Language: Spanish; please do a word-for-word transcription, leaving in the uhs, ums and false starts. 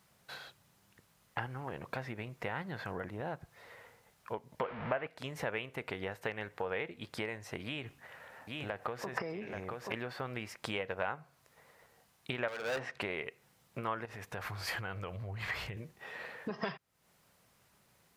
Ah, no, bueno, casi veinte años en realidad. O, va de quince a veinte que ya está en el poder y quieren seguir. Y la cosa okay. es que la cosa, ellos son de izquierda y la verdad es que no les está funcionando muy bien.